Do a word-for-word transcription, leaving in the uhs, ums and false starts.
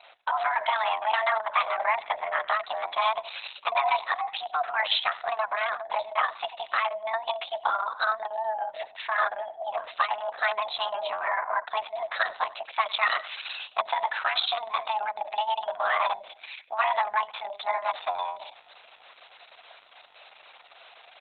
over a billion. We don't know what that number is because they're not documented. And then there's other people who are shuffling around. There's about sixty-five million people on the move from, you know, fighting climate change or, or places of conflict, et cetera. And so the question that they were debating was, what are the rights and services